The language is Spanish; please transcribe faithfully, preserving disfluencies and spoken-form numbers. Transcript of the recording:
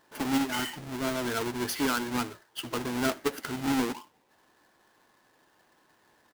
familia acomodada de la burguesía alemana. Su padre era oftalmólogo.